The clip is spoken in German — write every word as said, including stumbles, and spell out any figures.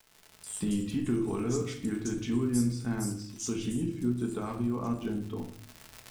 Die Titelrolle spielte Julian Sands, Regie führte Dario Argento.